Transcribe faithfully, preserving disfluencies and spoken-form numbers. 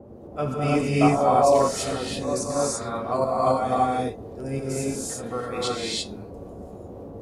Of these, the all obstruction is caused by delayed confirmation.